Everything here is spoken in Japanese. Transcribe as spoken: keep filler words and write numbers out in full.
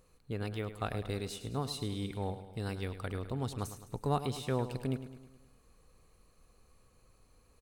柳岡 エルエルシー の シーイーオー 柳岡亮と申します。僕は一生客に